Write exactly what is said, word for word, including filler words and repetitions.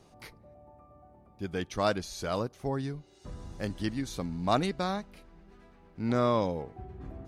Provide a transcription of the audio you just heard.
Did they try to sell it for you and give you some money back? No.